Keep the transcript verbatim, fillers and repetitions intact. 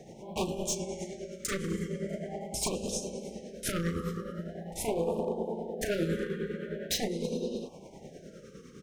eight, seven, six, five, four, three, two,